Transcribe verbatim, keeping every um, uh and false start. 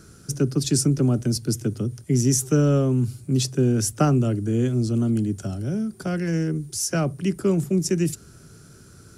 Peste tot și suntem atenți peste tot. Există niște standarde în zona militară care se aplică în funcție de